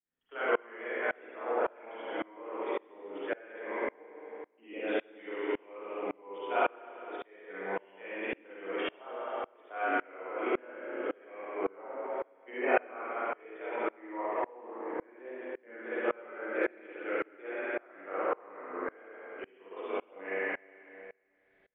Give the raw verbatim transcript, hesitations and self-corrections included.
Claro, primero ahora estamos en un polo industrial tecnológico y en ese sentido todos los puntos claves es que tenemos el territorio Sahara, está el ferrocarril, el tecnológico de Gabón, que además se ha contribuido a poco porque entre las preferencias industriales habilitadas por la Unión Europea y eso nos pone